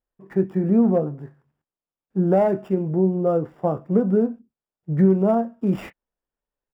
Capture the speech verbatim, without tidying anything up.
kötülüğü vardı. Lakin bunlar farklıdır. Günah iş.